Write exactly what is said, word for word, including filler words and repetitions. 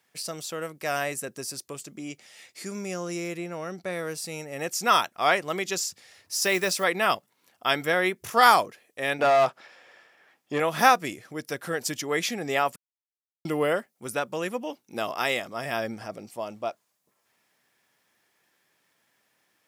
some sort of guise that this is supposed to be humiliating or embarrassing, and it's not. All right, let me just say this right now. I'm very proud and, uh, you know, happy with the current situation and the outfit to wear. Was that believable? No, I am. I am having fun, but